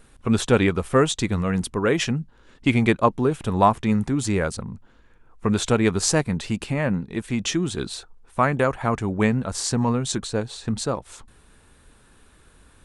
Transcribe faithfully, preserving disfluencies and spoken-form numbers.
From the study of the first, he can learn inspiration. He can get uplift and lofty enthusiasm. From the study of the second, he can, if he chooses, find out how to win a similar success himself.